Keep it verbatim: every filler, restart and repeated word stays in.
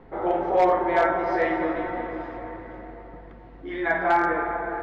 conforme al disegno di Dio. Il Natale